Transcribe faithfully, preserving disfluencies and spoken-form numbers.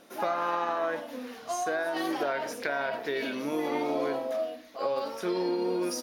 Five, send dogs clap till moon, or two.